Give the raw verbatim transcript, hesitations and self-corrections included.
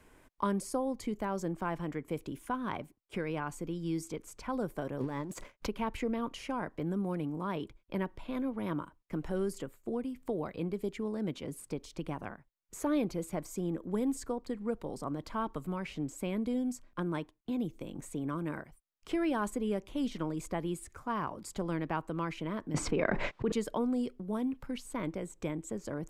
On Sol two thousand five hundred fifty-five, Curiosity used its telephoto lens to capture Mount Sharp in the morning light in a panorama composed of forty-four individual images stitched together. Scientists have seen wind-sculpted ripples on the top of Martian sand dunes unlike anything seen on Earth. Curiosity occasionally studies clouds to learn about the Martian atmosphere, which is only one percent as dense as Earth's